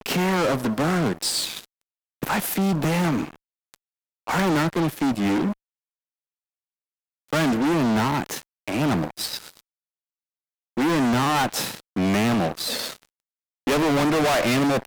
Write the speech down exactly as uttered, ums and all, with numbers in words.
care of the birds, if I feed them, are I not going to feed you? Friends, we are not animals. We are not mammals. You ever wonder why animal